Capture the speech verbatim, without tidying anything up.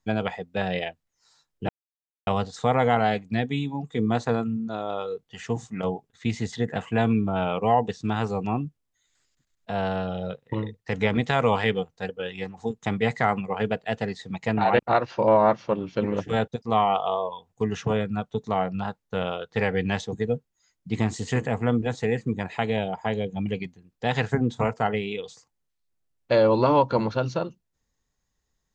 اللي انا بحبها يعني. لو هتتفرج على اجنبي ممكن مثلا آه، تشوف لو في سلسله افلام آه، رعب اسمها ظنان. آه، مم. ترجمتها راهبه تقريبا، يعني المفروض كان بيحكي عن راهبه اتقتلت في مكان معين. عارف عارفه اه عارفه الفيلم كل ده. شويه بتطلع آه كل شويه انها بتطلع انها ت- ترعب الناس وكده. دي كان سلسله افلام بنفس الاسم، كان حاجه حاجه جميله جدا. انت اخر فيلم اتفرجت عليه ايه اصلا؟ آه والله هو كان مسلسل.